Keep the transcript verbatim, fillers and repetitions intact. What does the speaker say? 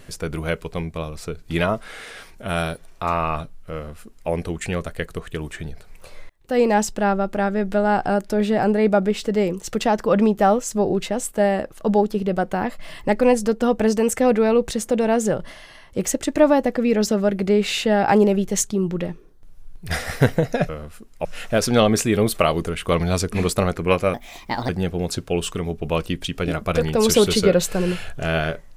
Z té druhé potom byla zase jiná. A on to učinil tak, jak to chtěl učinit. Ta jiná zpráva právě byla to, že Andrej Babiš tedy zpočátku odmítal svou účast v obou těch debatách. Nakonec do toho prezidentského duelu přesto dorazil. Jak se připravuje takový rozhovor, když ani nevíte, s kým bude? Já jsem měla na mysli jinou zprávu trošku, ale možná se k tomu dostaneme. To byla ta hodně pomoci Polsku nebo Pobaltí v případě napadení. K tomu se určitě se, dostaneme. Eh,